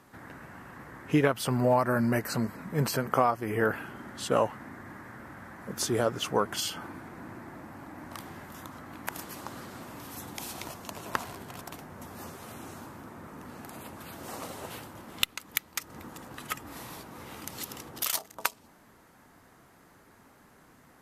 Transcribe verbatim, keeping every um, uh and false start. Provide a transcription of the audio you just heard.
heat up some water and make some instant coffee here. So let's see how this works.